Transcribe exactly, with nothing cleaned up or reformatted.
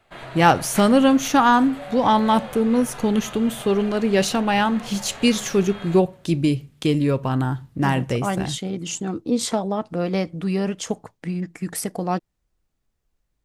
Ya sanırım şu an bu anlattığımız, konuştuğumuz sorunları yaşamayan hiçbir çocuk yok gibi geliyor bana Evet, aynı neredeyse. şeyi düşünüyorum. İnşallah böyle duyarı çok büyük, yüksek olan